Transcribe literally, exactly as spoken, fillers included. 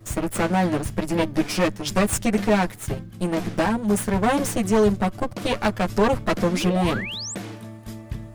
рационально распределять бюджет, ждать скидок и акций. Иногда мы срываемся и делаем покупки, о которых потом жалеем.